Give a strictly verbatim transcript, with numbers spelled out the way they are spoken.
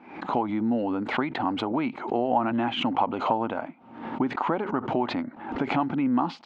call you more than three times a week or on a national public holiday. With credit reporting, the company must